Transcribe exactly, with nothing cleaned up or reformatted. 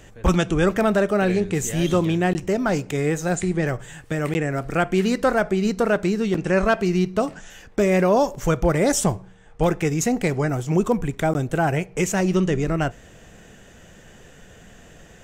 Pues me tuvieron que mandar con alguien que sí domina el tema y que es así, pero, pero miren, rapidito, rapidito, rapidito, y entré rapidito, pero fue por eso, porque dicen que, bueno, es muy complicado entrar, ¿eh? Es ahí donde vieron a...